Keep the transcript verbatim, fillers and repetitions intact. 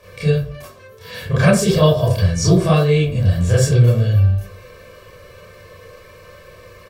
Du kannst dich auch auf dein Sofa legen, in einen Sessel lümmeln